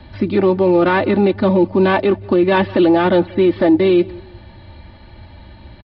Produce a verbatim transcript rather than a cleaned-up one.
sigiro bongora irne kan hunkuna irkoiga silngaran sai sande